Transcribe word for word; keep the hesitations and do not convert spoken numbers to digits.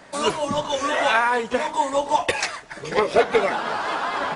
ロコロコロコロコロコ。入ってない。